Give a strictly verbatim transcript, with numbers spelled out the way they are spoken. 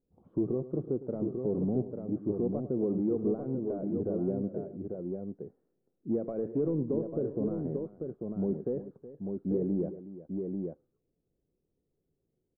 Su rostro se transformó y su ropa se volvió blanca y radiante, y radiante. Y aparecieron dos personajes, Moisés y Elías.